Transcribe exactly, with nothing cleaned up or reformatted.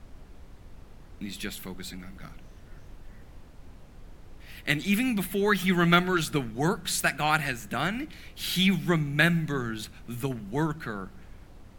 And he's just focusing on God. And even before he remembers the works that God has done, he remembers the worker